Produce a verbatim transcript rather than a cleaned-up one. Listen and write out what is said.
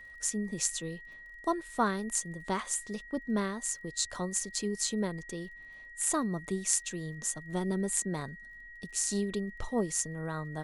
in history, one finds in the vast liquid mass which constitutes humanity some of these streams of venomous men, exuding poison around them.